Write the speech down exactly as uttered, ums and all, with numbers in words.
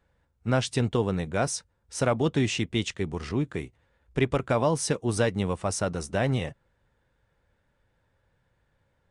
Наш тинтованный ГАЗ с работающей печкой-буржуйкой припарковался у заднего фасада здания,